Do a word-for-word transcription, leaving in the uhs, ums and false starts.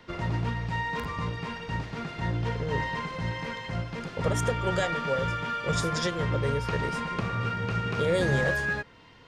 Он просто кругами ходит. Может, движение подойдет, скорее всего. Или нет?